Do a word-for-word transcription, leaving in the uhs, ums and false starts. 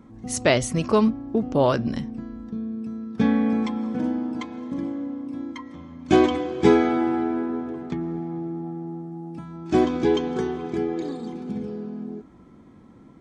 S pesnikom u podne.